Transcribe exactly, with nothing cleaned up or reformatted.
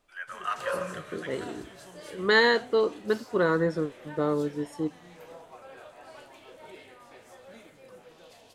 तो आप क्या सुनते हो म्यूजिक? भाई मैं तो मैं तो पुराने सुनता हूँ जैसे